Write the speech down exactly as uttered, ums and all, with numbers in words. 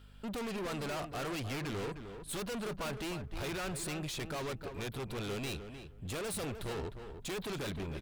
పంతొమ్మిది వందల అరవై ఏడులో స్వతంత్ర పార్టీ భైరాన్ సింగ్ షెకావత్ నేతృత్వంలోని జనసంఘ్తో చేతులు కలిపింది.